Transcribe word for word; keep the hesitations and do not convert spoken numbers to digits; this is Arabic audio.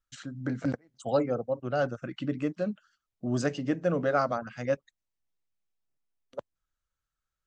في بال- في الفريق صغير برضه، لا ده فريق كبير جدا وذكي جدا وبيلعب على حاجات